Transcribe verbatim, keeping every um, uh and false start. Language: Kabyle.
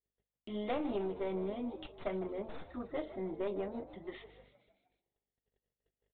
Llan yimdanen yettamnen s tudert n dayem d